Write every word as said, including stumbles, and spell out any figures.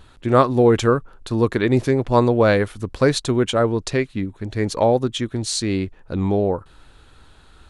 Do not loiter to look at anything upon the way, for the place to which I will take you contains all that you can see and more.